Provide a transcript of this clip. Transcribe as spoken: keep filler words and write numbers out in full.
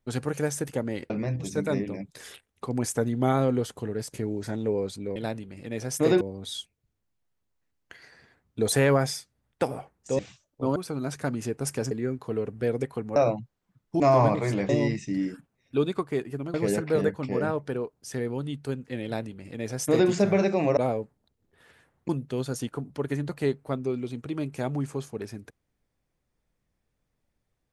No sé por qué la estética me Realmente es gusta tanto. increíble. Cómo está animado, los colores que usan los, los- el anime, en esa ¿No te estética, los, los Evas, todo, todo. gusta? No me gustan las camisetas que ha salido en color verde con morado. Ju- No me No, gusta. horrible. Sí, No. sí. Lo único que, que no me Ok, gusta el ok, verde con ok. morado, pero se ve bonito en, en el anime, en esa ¿No te gusta el estética. verde con morado? Morado, puntos, así como, porque siento que cuando los imprimen queda muy fosforescente.